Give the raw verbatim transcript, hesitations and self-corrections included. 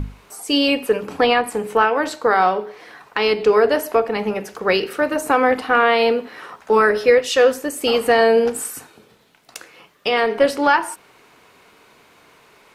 seeds and plants and flowers grow. I adore this book and I think it's great for the summertime. Or here it shows the seasons. And there's less